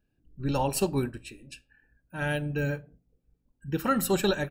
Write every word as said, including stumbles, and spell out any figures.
will also going to change, and uh, different social activities